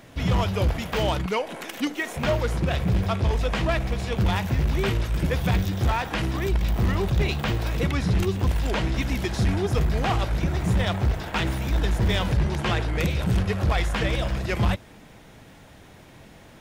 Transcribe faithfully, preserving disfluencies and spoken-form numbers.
Beyond, don't be gone, nope, you get no respect. I pose a threat cause you're whack and weak. In fact, you tried to free through me. It was used before, you need to choose a more appealing sample. I feel and spam fools like mail, you're quite stale, you might